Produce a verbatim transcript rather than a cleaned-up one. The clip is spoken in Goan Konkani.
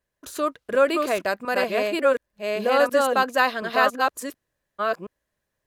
सूट रडी खेळटात मरे हे, लज दिसपाक जाय हांगा ह्या